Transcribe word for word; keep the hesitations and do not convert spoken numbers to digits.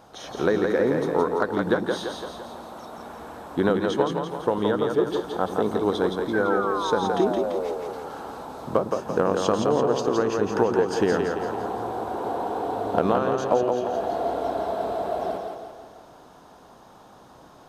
Lelijk Eend or Ugly Ducks. You know this one from Yellowfit? I think it was a P L seventeen. But there are some more restoration projects here. A nice old